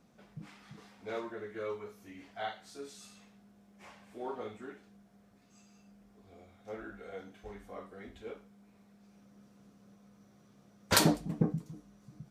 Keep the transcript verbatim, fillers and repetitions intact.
Now we're going to go with the Axis four hundred, uh, one hundred twenty-five grain tip.